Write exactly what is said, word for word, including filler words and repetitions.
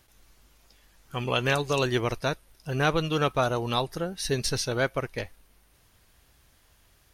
Amb l'anhel de la llibertat, anaven d'una part a una altra sense saber per què.